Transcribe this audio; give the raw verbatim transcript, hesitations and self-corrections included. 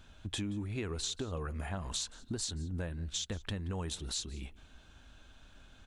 to hear a stir in the house, listened, then stepped in noiselessly.